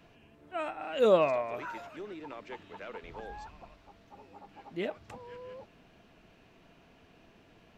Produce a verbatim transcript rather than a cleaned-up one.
Uh, oh. Leakage, you'll need an object without any holes. Yep.